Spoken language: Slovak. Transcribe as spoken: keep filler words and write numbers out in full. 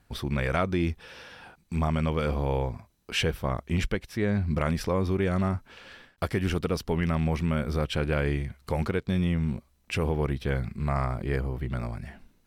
súdnej rady, máme nového šéfa inšpekcie Branislava Zuriana a keď už ho teda spomínam, môžeme začať aj konkrétnením, čo hovoríte na jeho vymenovanie.